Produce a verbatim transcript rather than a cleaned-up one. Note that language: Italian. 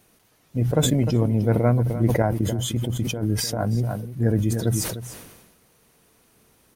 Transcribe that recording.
Nei prossimi giorni verranno pubblicati sul sito ufficiale del Summit le registrazioni.